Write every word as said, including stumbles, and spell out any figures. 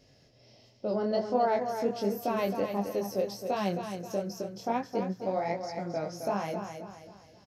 But when the four x switches sides, it has to switch signs, so I'm subtracting four x from both sides.